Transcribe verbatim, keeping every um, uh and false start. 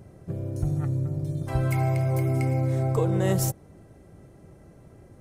Con este